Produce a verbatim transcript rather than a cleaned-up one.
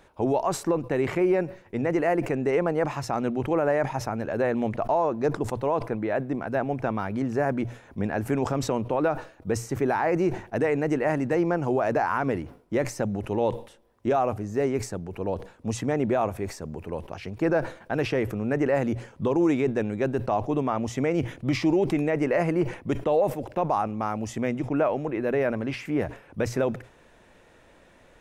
هو اصلا تاريخيا النادي الاهلي كان دائما يبحث عن البطوله لا يبحث عن الاداء الممتع. اه جات له فترات كان بيقدم اداء ممتع مع جيل ذهبي من ألفين وخمسة وانت طالع، بس في العادي اداء النادي الاهلي دايما هو اداء عملي، يكسب بطولات، يعرف ازاي يكسب بطولات. موسيماني بيعرف يكسب بطولات، عشان كده انا شايف انه النادي الاهلي ضروري جدا انه يجدد تعاقده مع موسيماني بشروط النادي الاهلي، بالتوافق طبعا مع موسيماني. دي كلها امور اداريه انا ماليش فيها، بس لو